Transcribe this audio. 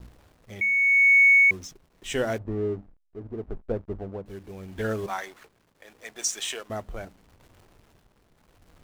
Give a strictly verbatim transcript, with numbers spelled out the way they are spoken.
And was, share ideas, let's get a perspective on what they're doing, their life, and, and just to share my platform.